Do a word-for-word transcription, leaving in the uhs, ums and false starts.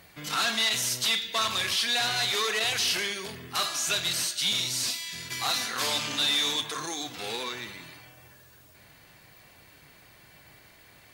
О месте помышляю, решил обзавестись огромною трубой.